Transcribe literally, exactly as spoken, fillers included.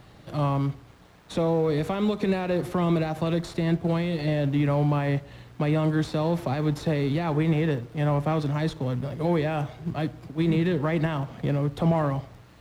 Um, so if I'm looking at it from an athletic standpoint and, you know, my my younger self, I would say, yeah, we need it. You know, if I was in high school, I'd be like, oh, yeah, I, we need it right now, you know, tomorrow.